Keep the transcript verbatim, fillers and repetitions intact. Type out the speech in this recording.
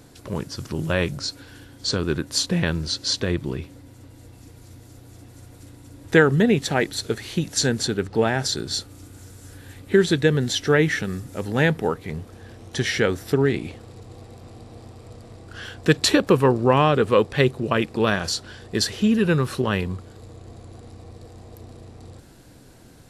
points of the legs so that it stands stably. There are many types of heat-sensitive glasses. Here's a demonstration of lamp working to show three. The tip of a rod of opaque white glass is heated in a flame